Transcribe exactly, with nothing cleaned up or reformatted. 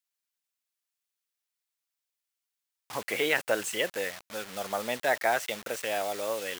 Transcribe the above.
Ok, hasta el siete. Normalmente acá siempre se ha evaluado del